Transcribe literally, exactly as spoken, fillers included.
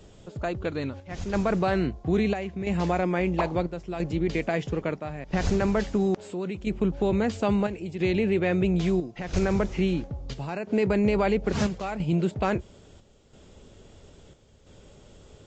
Subscribe कर देना। Fact number one, पूरी लाइफ में हमारा माइंड लगभग दस लाख जीबी डेटा स्टोर करता है। फैक्ट नंबर टू, सॉरी की फुल फॉर्म है someone is really remembering you. Fact number three, Bharat में बनने वाली प्रथम कार हिंदुस्तान